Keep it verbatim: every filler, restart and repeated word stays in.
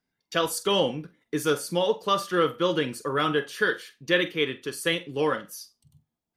Telscombe is a small cluster of buildings around a church dedicated to Saint Lawrence.